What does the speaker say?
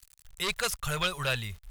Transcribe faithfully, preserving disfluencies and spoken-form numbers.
एकच खळबळ उडाली.